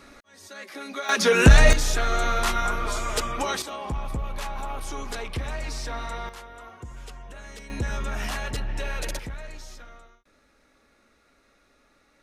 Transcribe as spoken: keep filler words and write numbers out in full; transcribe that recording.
Congratulations. Work so hard, forgot how to vacation. They never had the dedication.